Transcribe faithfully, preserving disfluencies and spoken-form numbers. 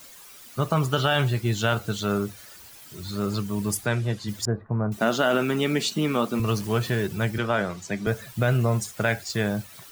No tam zdarzają się jakieś żarty, że, że żeby udostępniać i pisać komentarze, ale my nie myślimy o tym rozgłosie nagrywając, jakby będąc w trakcie